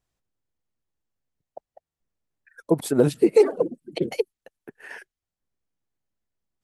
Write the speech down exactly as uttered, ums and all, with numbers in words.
اوبشنال.